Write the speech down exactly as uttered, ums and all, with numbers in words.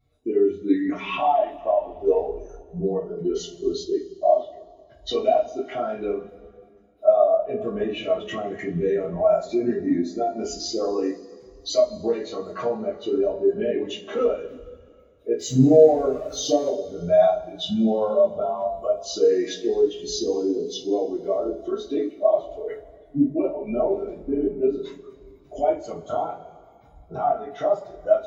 there's the high probability more than just for a state depository. So that's the kind of uh, information I was trying to convey on the last interview. It's not necessarily something breaks on the COMEX or the L B M A, which it could. It's more subtle than that. It's more about, let's say, storage facility that's well regarded for a state depository. We well know that they've been in business for quite some time and highly trusted. That's